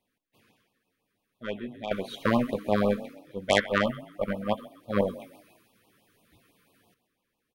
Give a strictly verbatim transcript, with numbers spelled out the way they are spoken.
I did have a strong Catholic background, but I'm not Catholic.